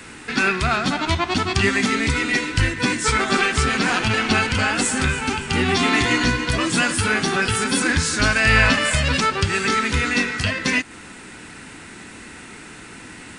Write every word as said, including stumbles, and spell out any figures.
Gele, gele, gele, petițioare, cera de mătasă. Gele, gele, gele, o să-ți străpățățășoarea iasă. Gele, gele, gele,